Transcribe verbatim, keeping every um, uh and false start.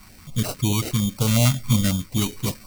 Estuvo cinco años en Antioquia.